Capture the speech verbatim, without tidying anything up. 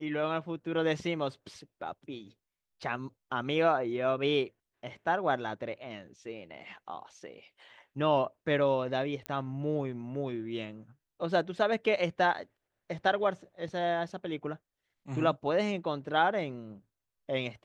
y luego en el futuro decimos, "Ps, papi, cham, amigo, yo vi Star Wars la tres en cine. Oh, sí. No, pero David está muy, muy bien. O sea, tú sabes que está Star Wars, esa, esa película, tú la Ujú. puedes encontrar en, en